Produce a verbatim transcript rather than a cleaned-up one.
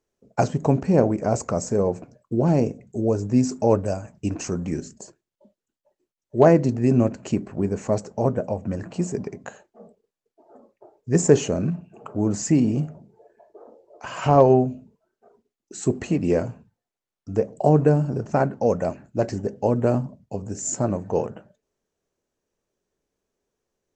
As we compare, we ask ourselves, why was this order introduced? Why did they not keep with the first order of Melchizedek? This session, we'll see how superior the order, the third order, that is the order of the Son of God,